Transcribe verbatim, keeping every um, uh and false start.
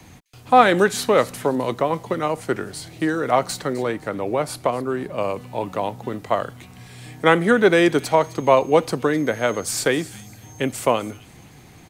Hi, I'm Rich Swift from Algonquin Outfitters here at Oxtongue Lake on the west boundary of Algonquin Park. And I'm here today to talk about what to bring to have a safe and fun